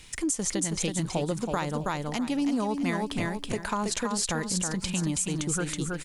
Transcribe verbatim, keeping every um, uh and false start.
consisted in taking hold of the bridle and giving the old mare a kick that caused her to start instantaneously to her feet.